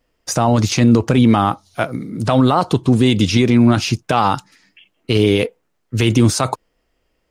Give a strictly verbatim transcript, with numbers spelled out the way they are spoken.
stavamo dicendo prima, eh, da un lato tu vedi, giri in una città e vedi un sacco